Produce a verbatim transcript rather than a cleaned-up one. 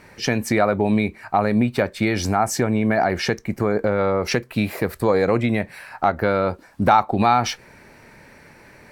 Všetci alebo my, ale my ťa tiež znásilníme aj všetky tvoje, všetkých v tvojej rodine, ak dáku máš.